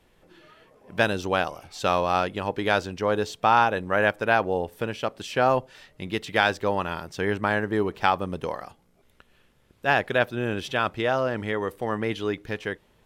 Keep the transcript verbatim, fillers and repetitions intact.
Venezuela. So, uh, you know, hope you guys enjoy this spot. And right after that, we'll finish up the show and get you guys going on. So here's my interview with Calvin Medoro. Ah, good afternoon. It's John Pielli. I'm here with former Major League pitcher